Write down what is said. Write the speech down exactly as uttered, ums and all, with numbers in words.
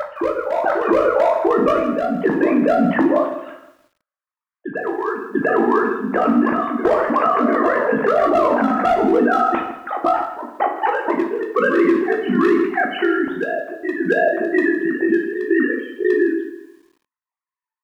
For done done to thing done to us. Is that a word? Is that a word? Done done. What done to right this down? Probably not. But I think it's but I think it really captures that it is that it is it is it is it is